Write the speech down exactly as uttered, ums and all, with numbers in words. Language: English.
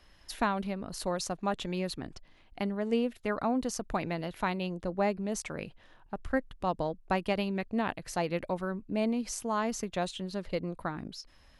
found him a source of much amusement, and relieved their own disappointment at finding the Weg mystery a pricked bubble by getting McNutt excited over many sly suggestions of hidden crimes.